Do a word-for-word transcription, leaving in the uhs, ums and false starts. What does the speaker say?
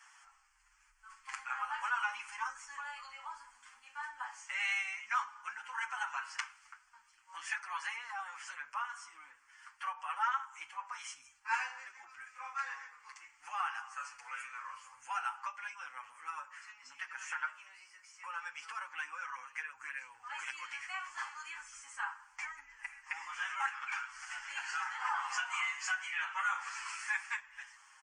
Ben, voilà, voilà la différence. Voilà, les des roses, vous ne tourniez pas en valse? Et non, on ne tournait pas en valse. On se croisait, on faisait le pas, trois pas là et trois pas ici. Ah, le couple. Trois pas de chaque côté. Voilà. Ça, c'est pour la Juve Rose. Voilà, comme la Juve Rose. Notez que c'est la même histoire que la Juve Rose. Que, que, que, on va essayer de le faire, vous allez nous dire si c'est ça. Comment vous allez voir? Ça dit la parole.